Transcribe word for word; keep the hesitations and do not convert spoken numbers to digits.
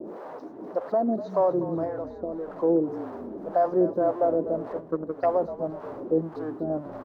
The planet's core is made of solid gold, but every traveler attempting to recover some brings return